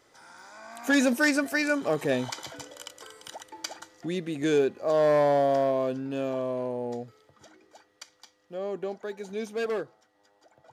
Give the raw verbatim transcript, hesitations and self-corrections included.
Freeze him, freeze him, freeze him. Okay. We be good. Oh, no. No, don't break his newspaper.